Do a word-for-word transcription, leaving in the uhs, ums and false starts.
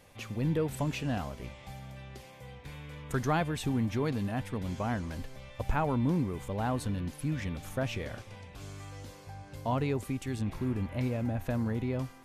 window functionality. For drivers who enjoy the natural environment, a power moonroof allows an infusion of fresh air. Audio features include an A M F M radio,